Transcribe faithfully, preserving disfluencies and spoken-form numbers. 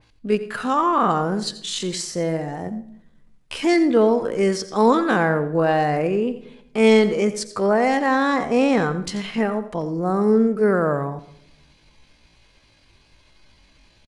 Because, she said, Kendall is on our way, and it's glad I am to help a lone girl.